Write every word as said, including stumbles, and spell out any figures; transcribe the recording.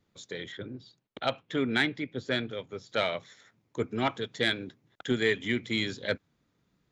stations. Up to ninety percent of the staff could not attend to their duties at